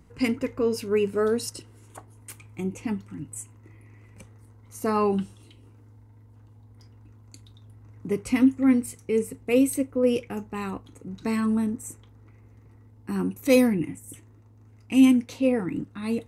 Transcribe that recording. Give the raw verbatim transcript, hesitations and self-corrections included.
Pentacles reversed, and Temperance. So the Temperance is basically about balance, um, fairness, and caring. I